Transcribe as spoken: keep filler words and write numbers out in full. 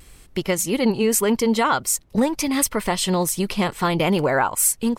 Because you didn't use LinkedIn Jobs. LinkedIn has professionals you can't find anywhere else, including